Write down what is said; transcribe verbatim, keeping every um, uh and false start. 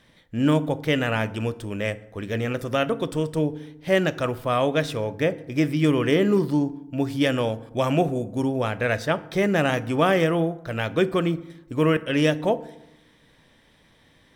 noko kena rangi mutune. Kurigania na tuthanduku tutu hena karubao gaconge githiurure nuthu muhiano wa muhunguru wa ndaraca kena rangi wa yellow kana ngoikoni iguru riako